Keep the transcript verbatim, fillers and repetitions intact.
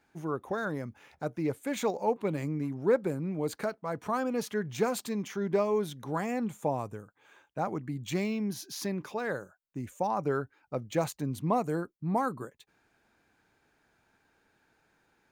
Vancouver Aquarium. At the official opening, the ribbon was cut by Prime Minister Justin Trudeau's grandfather. That would be James Sinclair, the father of Justin's mother, Margaret.